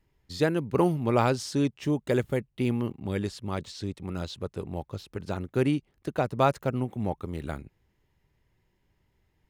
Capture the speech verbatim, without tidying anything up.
زینہٕ برٛونٛہہ مُلاحظہٕ سۭتۍ چھُ کٕلیٚفٹ ٹیٖمس مٲلِس ماجہِ سۭتۍ مُنٲسِبتہٕ موقعس پیٚٹھ زانٛکٲری تہٕ کَتھ باتھ کرنُک موقعہٕ میلان۔